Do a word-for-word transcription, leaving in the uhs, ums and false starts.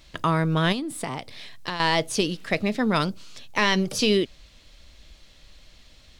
our mindset uh, to, correct me if I'm wrong, um, to